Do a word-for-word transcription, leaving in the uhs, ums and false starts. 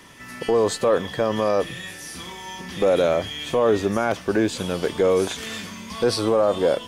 oil's starting to come up. But uh, as far as the mass producing of it goes, this is what I've got.